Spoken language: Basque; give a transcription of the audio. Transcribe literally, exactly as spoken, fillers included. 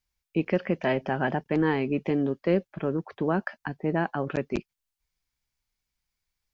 Ikerketa eta garapena egiten dute produktuak atera aurretik.